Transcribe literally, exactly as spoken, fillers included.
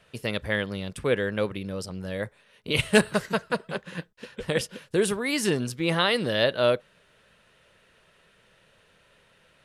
anything apparently on Twitter. Nobody knows I'm there. Yeah, there's there's reasons behind that. Uh,